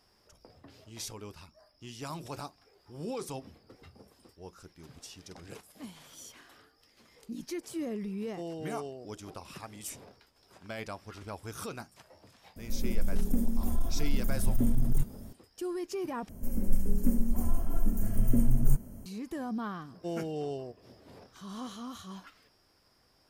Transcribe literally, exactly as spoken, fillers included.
你收留他，你养活他，我走，我可丢不起这个人。哎呀，你这倔驴！哦、明儿我就到哈密去，买张火车票回河南，恁谁也别走啊，谁也别送。就为这点，值得吗？哦，好，好，好，好。